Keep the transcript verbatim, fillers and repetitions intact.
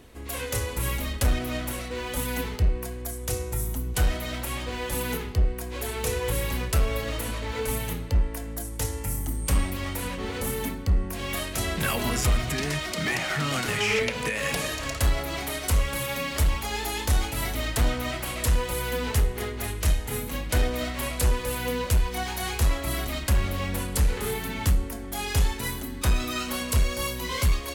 نوازنده مهران شیردل.